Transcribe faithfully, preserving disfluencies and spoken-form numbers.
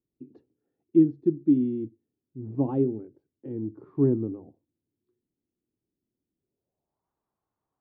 is to be violent and criminal.